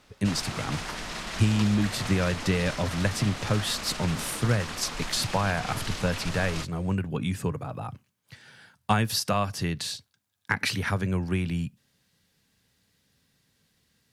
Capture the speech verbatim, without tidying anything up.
Instagram, he mooted the idea of letting posts on Threads expire after thirty days, and I wondered what you thought about that. I've started actually having a really